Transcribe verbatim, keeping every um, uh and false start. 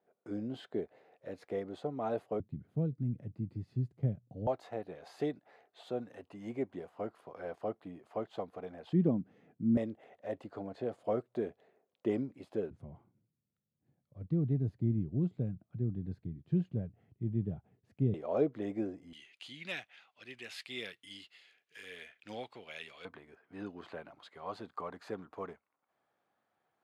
ønske at skabe så meget frygt i befolkningen, at de til sidst kan overtage deres sind, sådan at de ikke bliver frygt for, øh, frygtelig, frygtsomme for den her sygdom, men at de kommer til at frygte dem i stedet for. Og det var det, der skete i Rusland, og det var det, der skete i Tyskland. Det er det, der sker i øjeblikket i Kina, og det, der sker i øh, Nordkorea i øjeblikket. Hvide Rusland er måske også et godt eksempel på det.